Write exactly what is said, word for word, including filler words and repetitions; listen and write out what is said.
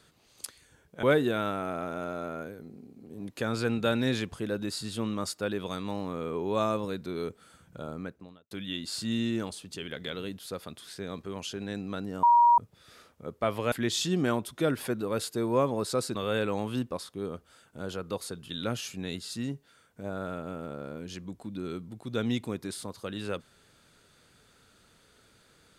Ouais, il y a une quinzaine d'années, j'ai pris la décision de m'installer vraiment euh, au Havre et de euh, mettre mon atelier ici. Ensuite, il y a eu la galerie, tout ça. Enfin, tout s'est un peu enchaîné de manière euh, pas vraiment réfléchie, mais en tout cas, le fait de rester au Havre, ça, c'est une réelle envie parce que euh, j'adore cette ville-là. Je suis né ici. Euh, j'ai beaucoup de beaucoup d'amis qui ont été centralisés.